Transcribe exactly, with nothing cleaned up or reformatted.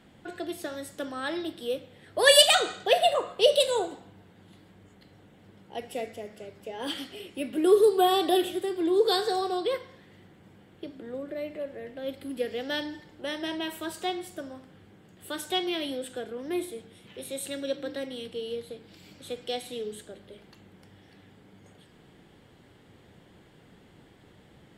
कभी इस्तेमाल नहीं किए। ओ ये क्या ये क्या ये क्या अच्छा अच्छा अच्छा अच्छा ये ब्लू, मैं डर गया था ब्लू कहाँ से ऑन हो गया। ये ब्लू लाइट और रेड लाइट क्यों जल रहा है। मैं मैं मैं मैं फर्स्ट टाइम इस्तेमाल फर्स्ट टाइम यहाँ यूज़ कर रहा हूँ ना इसे इसे इसलिए मुझे पता नहीं है कि ये इसे इसे कैसे यूज़ करते हैं।